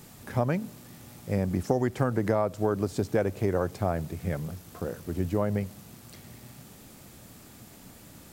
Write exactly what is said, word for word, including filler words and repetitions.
coming. And before we turn to God's Word, let's just dedicate our time to Him in prayer. Would you join me?